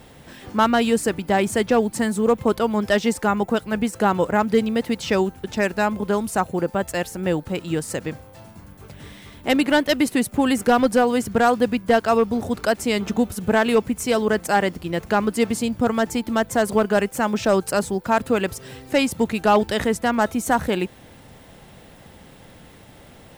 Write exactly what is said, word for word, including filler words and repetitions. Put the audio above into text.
მამა იოსები დაისაჯა უცენზურო ფოტომონტაჟის გამოქვეყნების გამო. რამდენიმე თვით შეუჩერდა მღვდელმსახურება, წერს მეუფე იოსები. ემიგრანტებისთვის ფულის გამოძალვის ბრალდებით დაკავებულ ხუთკაციან ჯგუფს ბრალი ოფიციალურად წარედგინათ. გამოძიების ინფორმაციით მათ საზღვარგარეთ სამუშაოდ წასულ ქართველებს Facebook-ი გაუტეხეს და მათი სახელი